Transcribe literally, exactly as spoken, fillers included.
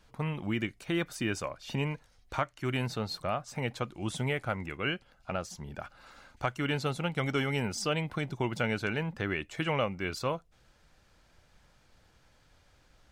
오픈 위드 케이에프씨에서 신인 박규린 선수가 생애 첫 우승의 감격을 안았습니다. 박규린 선수는 경기도 용인 서닝포인트 골프장에서 열린 대회 최종 라운드에서